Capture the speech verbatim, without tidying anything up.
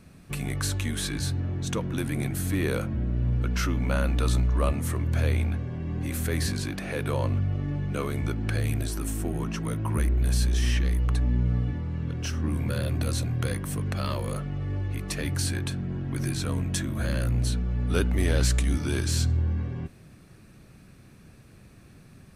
Making excuses. Stop living in fear. A true man doesn't run from pain. He faces it head on, knowing that pain is the forge where greatness is shaped. A true man doesn't beg for power. He takes it with his own two hands. Let me ask you this.